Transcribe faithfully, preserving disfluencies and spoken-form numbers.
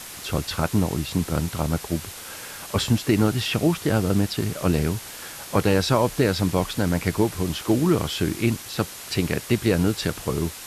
tolv tretten år i sådan en børnedramagruppe, og synes, det er noget af det sjoveste, jeg har været med til at lave. Og da jeg så opdager som voksen, at man kan gå på en skole og søge ind, så tænker jeg, at det bliver jeg nødt til at prøve.